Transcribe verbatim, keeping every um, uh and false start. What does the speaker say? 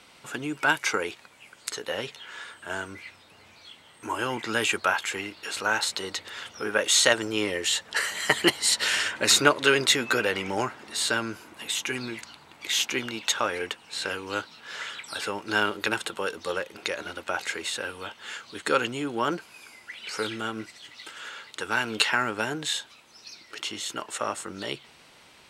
of a new battery today. Um, my old Leisure battery has lasted probably about seven years and it's, it's not doing too good anymore. It's um, extremely extremely tired, so uh, I thought, no, I'm gonna have to bite the bullet and get another battery. So uh, we've got a new one from um, Devan Caravans, which is not far from me.